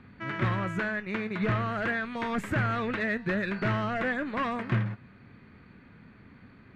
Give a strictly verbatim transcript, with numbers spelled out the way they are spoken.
نازنین یار ما سول دلدار ما